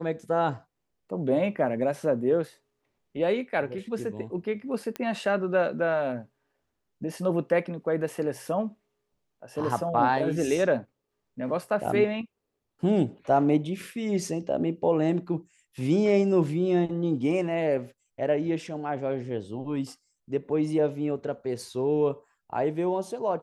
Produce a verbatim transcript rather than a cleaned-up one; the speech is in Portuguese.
Como é que tu tá? Tô bem, cara, graças a Deus. E aí, cara, o que que Poxa, que você tem, bom. o que que você tem achado da, da- desse novo técnico aí da seleção? A seleção Rapaz, brasileira? O negócio tá tá, feio, hein? hum, tá meio difícil, hein? Tá meio polêmico. Vinha e não vinha ninguém, né? Era ia chamar Jorge Jesus, depois ia vir outra pessoa. Aí veio o Ancelotti.